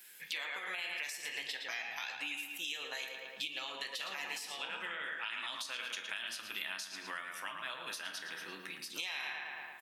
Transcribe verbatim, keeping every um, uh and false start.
You're a permanent resident in Japan. How do you feel like you know the Japanese home? Whenever I'm outside of Japan and somebody asks me where I'm from, I always answer the Philippines. Yeah.